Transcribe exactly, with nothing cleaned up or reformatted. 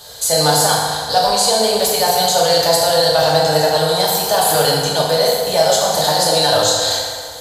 En masa, la Comisión de Investigación sobre el Castor en el Parlamento de Cataluña cita a Florentino Pérez y a dos concejales de Vinaròs.